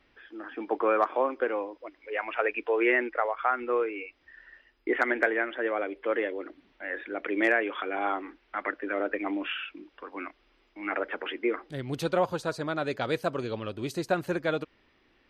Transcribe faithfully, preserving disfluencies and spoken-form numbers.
no sé, un poco de bajón, pero bueno, veíamos al equipo bien, trabajando y, y esa mentalidad nos ha llevado a la victoria. Y bueno, es la primera y ojalá a partir de ahora tengamos, pues bueno, una racha positiva. Eh, mucho trabajo esta semana de cabeza, porque como lo tuvisteis tan cerca el otro